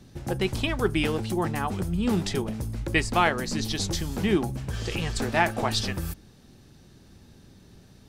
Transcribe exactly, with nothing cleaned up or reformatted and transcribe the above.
but they can't reveal if you are now immune to it. This virus is just too new to answer that question.